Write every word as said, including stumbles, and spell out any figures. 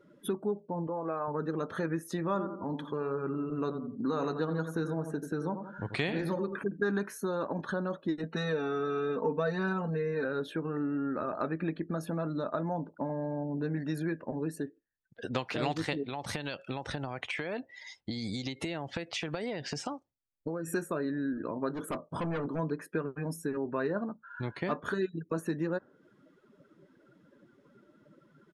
se coupe pendant la, on va dire, la trêve estivale entre euh, la, la- la dernière saison et cette saison. Ok. Mais ils ont recruté l'ex-entraîneur qui était euh, au Bayern et euh, sur l- avec l'équipe nationale allemande en deux mille dix-huit en Russie. Donc C'est un l'entra- Russe. l'entraîneur, l'entraîneur actuel, il, il était en fait chez le Bayern, c'est ça? Oui, c'est ça. Il, on va dire sa première grande expérience, c'est au Bayern. Ok. Après, il est passé direct